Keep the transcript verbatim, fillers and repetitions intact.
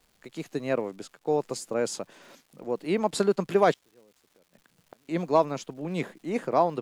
каких-то нервов, без какого-то стресса. Вот. И им абсолютно плевать, что делает соперник. Им главное, чтобы у них их раунды